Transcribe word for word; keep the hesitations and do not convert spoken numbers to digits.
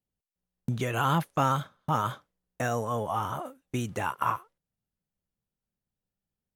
Jirafa ha L O A vida a